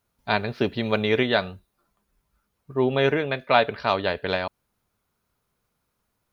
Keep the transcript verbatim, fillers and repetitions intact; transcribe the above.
อ่านหนังสือพิมพ์วันนี้หรือยัง รู้มั้ยเรื่องนั้นกลายเป็นข่าวใหญ่ไปแล้ว